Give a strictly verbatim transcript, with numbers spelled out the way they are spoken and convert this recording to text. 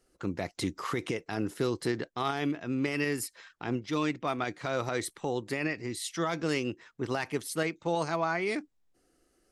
Welcome back to Cricket Unfiltered. I'm Menners. I'm joined by my co-host Paul Dennett, who's struggling with lack of sleep. Paul, how are you?